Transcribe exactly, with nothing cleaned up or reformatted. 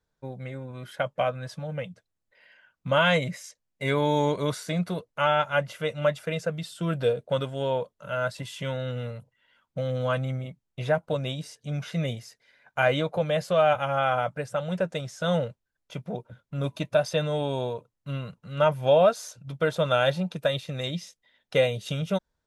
meio chapado nesse momento. Mas eu, eu sinto a, a, dife- uma diferença absurda quando eu vou assistir um, um anime japonês e um chinês. Aí eu começo a, a prestar muita atenção, tipo, no que tá sendo hum, na voz do personagem que tá em chinês, que é em Shinchon.